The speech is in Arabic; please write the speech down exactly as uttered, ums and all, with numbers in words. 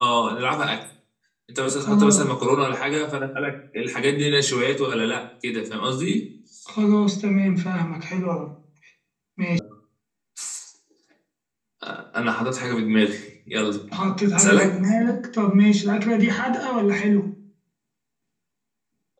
اه نلعبها اكل. انت مثلا تحط مثلا خلاص. مكرونه ولا حاجه، فانا اسالك الحاجات دي نشويات ولا لا، كده فاهم قصدي؟ خلاص تمام، فاهمك، حلو أوي. ماشي. انا حاطط حاجه في دماغي، يلا. حطيت حاجة في اسالك. دماغك؟ طب ماشي، الأكلة دي حادقة ولا حلو؟